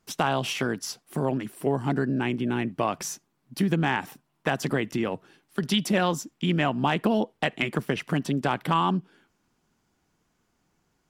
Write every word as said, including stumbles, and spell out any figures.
style shirts for only four hundred ninety-nine bucks. Do the math. That's a great deal. For details, email Michael at anchorfish printing dot com.